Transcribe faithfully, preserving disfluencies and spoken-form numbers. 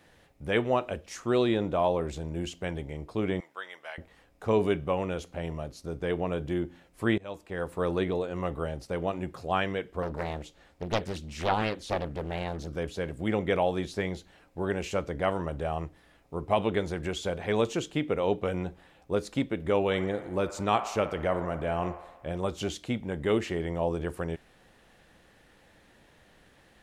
They want a trillion dollars in new spending, including bringing back COVID bonus payments, that they want to do free health care for illegal immigrants. They want new climate programs. They've got this giant set of demands that they've said, if we don't get all these things, we're going to shut the government down. Republicans have just said, hey, let's just keep it open. Let's keep it going. Let's not shut the government down. And let's just keep negotiating all the different issues.